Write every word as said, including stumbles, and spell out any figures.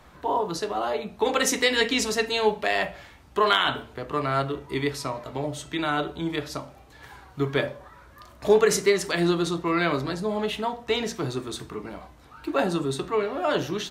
Pô, você vai lá e compra esse tênis aqui se você tem o pé pronado. Pé pronado, eversão, tá bom? Supinado e inversão do pé. Compra esse tênis que vai resolver os seus problemas, mas normalmente não é o tênis que vai resolver o seu problema. O que vai resolver o seu problema é o ajuste